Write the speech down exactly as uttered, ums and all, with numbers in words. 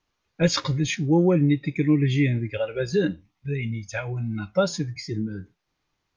Aseqdec n wawalen itiknulujiyen deg yiɣerbazen d ayen yettɛawanen aṭas deg uselmed.